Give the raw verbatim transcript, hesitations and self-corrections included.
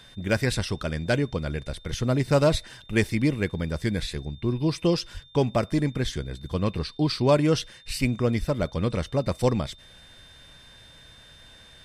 Gracias a su calendario con alertas personalizadas, recibir recomendaciones según tus gustos, compartir impresiones con otros usuarios, sincronizarla con otras plataformas